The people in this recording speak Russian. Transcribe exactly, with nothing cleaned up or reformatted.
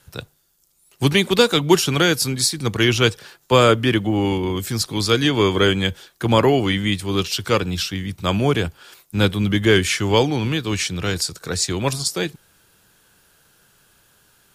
Вот мне куда как больше нравится, ну, действительно, проезжать по берегу Финского залива в районе Комарова и видеть вот этот шикарнейший вид на море, на эту набегающую волну. Но мне это очень нравится, это красиво. Можно ставить?